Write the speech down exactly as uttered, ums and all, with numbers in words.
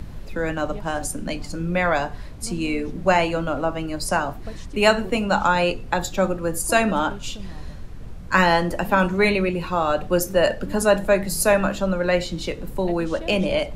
through another person. They just mirror to you where you're not loving yourself. The other thing that I have struggled with so much and I found really, really hard was that because I'd focused so much on the relationship before we were in it,